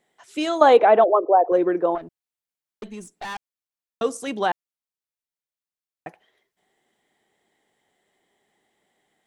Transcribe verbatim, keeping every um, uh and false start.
I feel like I don't want black labor to go in. Like these mostly black